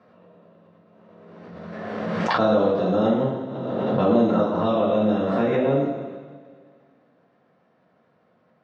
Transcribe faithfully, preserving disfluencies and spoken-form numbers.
قال وتمام فمن أظهر لنا خيرا